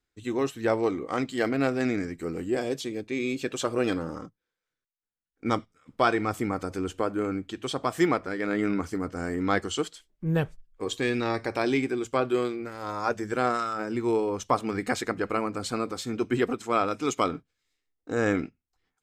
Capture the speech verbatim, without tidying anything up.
δικηγόρος του διαβόλου. Αν και για μένα δεν είναι δικαιολογία, έτσι, γιατί είχε τόσα χρόνια να, να πάρει μαθήματα, τέλος πάντων, και τόσα παθήματα για να γίνουν μαθήματα η Microsoft. Ναι. Ώστε να καταλήγει, τέλος πάντων, να αντιδρά λίγο σπασμωδικά σε κάποια πράγματα, σαν να τα συνειδητοποιεί για πρώτη φορά. Αλλά τέλος πάντων. Ε,